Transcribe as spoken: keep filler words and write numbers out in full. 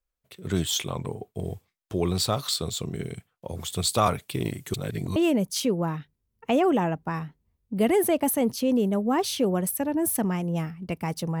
Ryssland och, och Polen-Sachsen som ju August den starke kunde dinga. Bayyana cewa a yau Laraba garin zai kasance ne na washewar sararin samaniya da gajimare.